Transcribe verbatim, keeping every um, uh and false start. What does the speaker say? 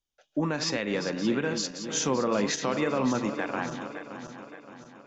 Una sèrie de llibres sobre la història del Mediterrani.